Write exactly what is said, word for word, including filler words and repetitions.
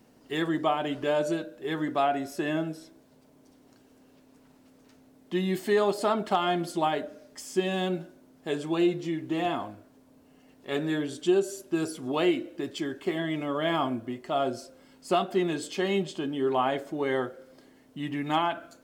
Everybody does it. Everybody sins. Do you feel sometimes like sin has weighed you down? And there's just this weight that you're carrying around because something has changed in your life where you do not